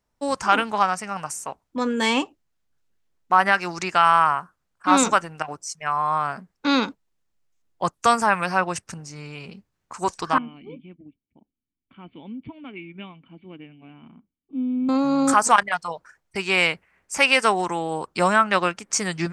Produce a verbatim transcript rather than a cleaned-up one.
또 다른 거 하나 생각났어. 뭔데? 만약에 우리가 응, 가수가 된다고 치면 응. 어떤 삶을 살고 싶은지 그것도 나 가수? 얘기해보고 싶어. 가수, 엄청나게 유명한 가수가 되는 거야. 음, 가수 아니라도 되게 세계적으로 영향력을 끼치는